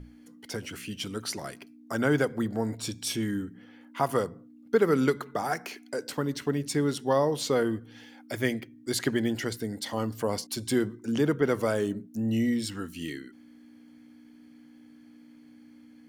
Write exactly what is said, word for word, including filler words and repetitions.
potential future looks like. I know that we wanted to have a bit of a look back at twenty twenty-two as well. So I think this could be an interesting time for us to do a little bit of a news review.